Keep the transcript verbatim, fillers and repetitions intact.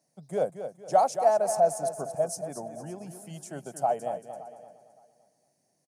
Good. Josh Gattis has this propensity to really feature the tight end.